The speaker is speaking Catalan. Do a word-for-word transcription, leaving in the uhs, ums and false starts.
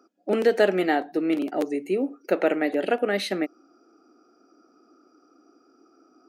Un determinat domini auditiu que permeti el reconeixement